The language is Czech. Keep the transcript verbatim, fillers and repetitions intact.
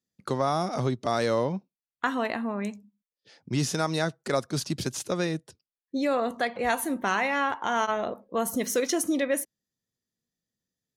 Ková, ahoj Pájo. Ahoj, ahoj. Můžeš se nám nějak v krátkosti představit? Jo, tak já jsem Pája a vlastně v současné době